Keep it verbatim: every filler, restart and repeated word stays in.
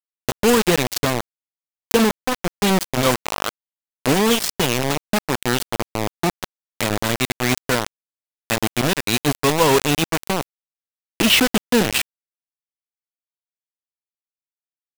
Before getting started, some important things to note are only seen when temperatures are between and ninety degrees Fahrenheit and the humidity is below eighty percent. Be sure to finish